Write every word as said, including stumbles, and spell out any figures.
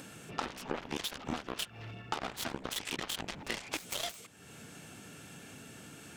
Los llamados avanzando sigilosamente.